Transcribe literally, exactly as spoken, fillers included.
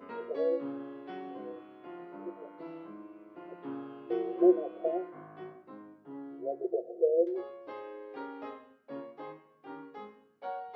Deux enfants, il y a des personnes.